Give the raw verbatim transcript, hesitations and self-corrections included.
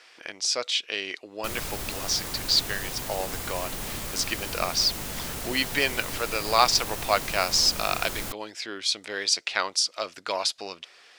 and such a wonderful blessing to experience all that God has given to us. We've been, for the last several podcasts, uh, I've been going through some various accounts of the Gospel of